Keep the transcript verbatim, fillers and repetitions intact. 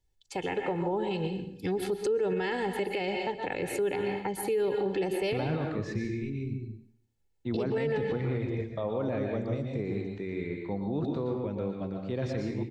charlar con vos en, en un futuro más acerca de estas travesuras. Ha sido un placer. Claro que sí. Y bueno, Igualmente, pues, este, Paola, igualmente, este, con gusto, cuando, cuando quieras seguimos